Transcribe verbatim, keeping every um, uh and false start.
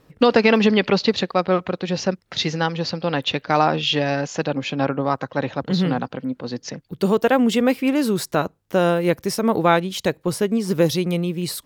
No tak jenom, že mě prostě překvapil, protože jsem přiznám, že jsem to nečekala, že se Danuše Nerudová takhle rychle posune mm-hmm. na první pozici. U toho teda můžeme chvíli zůstat. Jak ty sama uvádíš, tak poslední zveřejněný výzkum